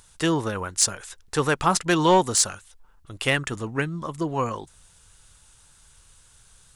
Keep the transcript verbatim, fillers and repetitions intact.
Still they went south, till they passed below the south, and came to the rim of the world.